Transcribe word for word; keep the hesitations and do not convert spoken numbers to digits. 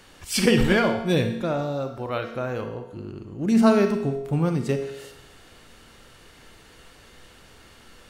씨가 있네요. 네, 그러니까 뭐랄까요, 그 우리 사회도 보면 이제